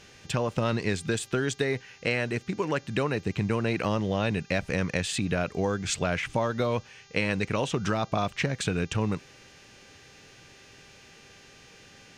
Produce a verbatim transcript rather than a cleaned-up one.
Telethon is this Thursday, and if people would like to donate, they can donate online at f m s c dot org slash fargo, and they can also drop off checks at Atonement